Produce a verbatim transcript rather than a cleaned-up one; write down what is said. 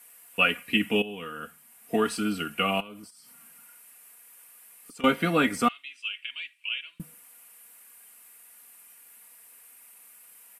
like people or horses or dogs. So I feel like zombies, like, they might bite them.